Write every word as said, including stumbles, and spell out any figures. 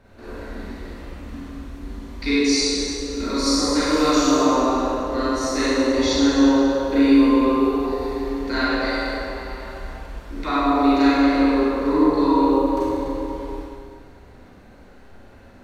Keď som tak uvažoval nad témou dnešného príhovoru, tak Pán Boh mi tak vnúkol